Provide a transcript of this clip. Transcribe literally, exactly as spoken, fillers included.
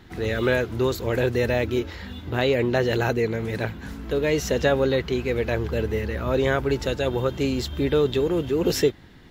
मेरा दोस्त ऑर्डर दे रहा है कि भाई अंडा जला देना मेरा। तो गाइस चाचा बोले ठीक है बेटा हम कर दे रहे। और यहाँ पर चाचा बहुत ही स्पीडो जोरों जोरों से